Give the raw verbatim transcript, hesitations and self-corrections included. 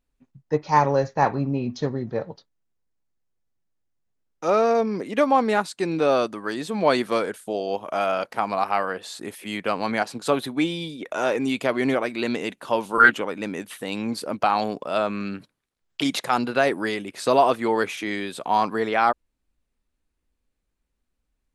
the catalyst that we need to rebuild. Um, you don't mind me asking the the reason why you voted for uh Kamala Harris, if you don't mind me asking, because obviously we uh in the U K we only got like limited coverage or like limited things about um each candidate really, because a lot of your issues aren't really our